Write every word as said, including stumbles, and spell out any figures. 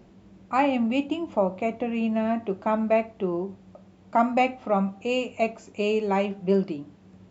I am waiting for Katerina to come back to come back from A X A Life Building